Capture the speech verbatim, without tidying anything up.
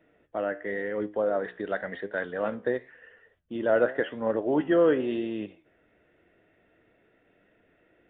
para que hoy pueda vestir la camiseta del Levante. Y la verdad es que es un orgullo y